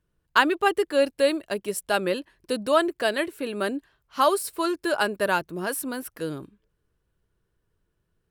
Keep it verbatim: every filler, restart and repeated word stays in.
اَمہِ پتہٕ کٔر تٔمۍ أکِس تامل تہٕ دۄن کننڑ فلمَن ہاؤس فُل تہٕ انترآتما ہَس منٛز کٲم۔